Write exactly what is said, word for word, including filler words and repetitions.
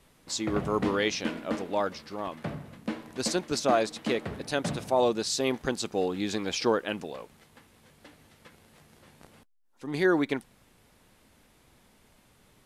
reverberation of the large drum. The synthesized kick attempts to follow the same principle using the short envelope. From here we can